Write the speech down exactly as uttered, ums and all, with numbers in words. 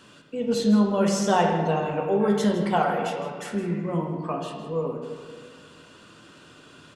It was no more exciting than an overturned carriage or a tree blown across the road.